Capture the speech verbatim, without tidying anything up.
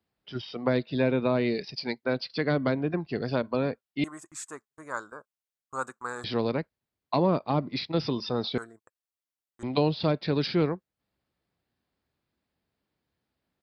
Türsün. Belki ileride daha iyi seçenekler çıkacak. Abi ben dedim ki mesela bana iyi bir iş teklifi geldi. Product Manager olarak. Ama abi iş nasıl sana söyleyeyim. Günde on saat çalışıyorum.